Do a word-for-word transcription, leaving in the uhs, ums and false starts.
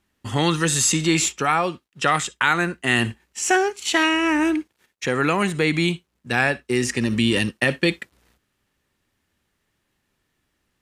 Mahomes versus C J Stroud, Josh Allen, and Sunshine. Trevor Lawrence, baby. That is going to be an epic